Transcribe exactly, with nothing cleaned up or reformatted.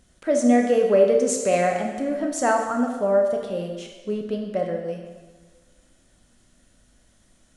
Prisoner gave way to despair and threw himself on the floor of the cage, weeping bitterly.